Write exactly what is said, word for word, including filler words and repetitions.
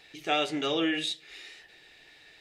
thousand dollars.